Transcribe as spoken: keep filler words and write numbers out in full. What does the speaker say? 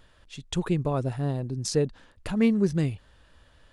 She took him by the hand and said, "Come in with me."